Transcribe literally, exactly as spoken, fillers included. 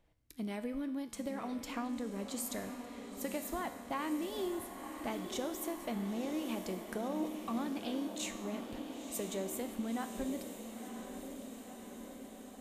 And everyone went to their own town to register. So guess what? That means that Joseph and Mary had to go on a trip. So Joseph went up from the